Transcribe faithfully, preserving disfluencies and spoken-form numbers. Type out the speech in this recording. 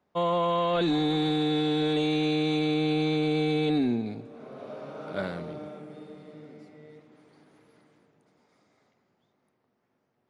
آمين.